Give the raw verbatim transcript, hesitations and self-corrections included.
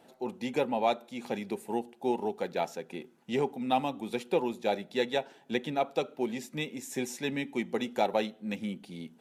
और दीगर मवाद की खरीदो फरोख्त को रोका जा सके। यह हुक्मनामा गुज़श्ता रोज जारी किया गया, लेकिन अब तक पुलिस ने इस सिलसिले में कोई बड़ी कार्रवाई नहीं की।